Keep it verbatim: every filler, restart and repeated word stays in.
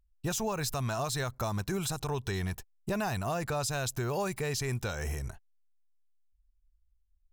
ja suoristamme asiakkaamme tylsät rutiinit ja näin aikaa säästyy oikeisiin töihin.